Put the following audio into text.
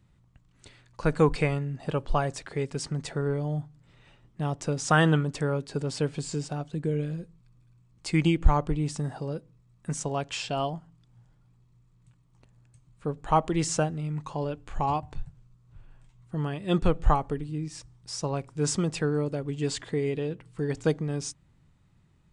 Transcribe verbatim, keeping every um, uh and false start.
Click OK and hit apply to create this material. Now to assign the material to the surfaces, I have to go to two D properties and, and select shell. For property set name, call it prop. For my input properties, select this material that we just created. For your thickness,